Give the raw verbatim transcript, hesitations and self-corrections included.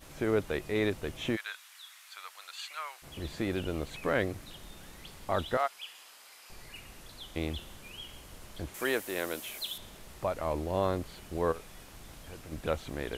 to it, they ate it, they chewed it, so that when the snow receded in the spring, our gut and free of damage, but our lawns were had been decimated.